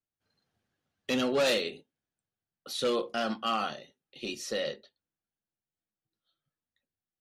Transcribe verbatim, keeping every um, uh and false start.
"In a way, so am I," he said.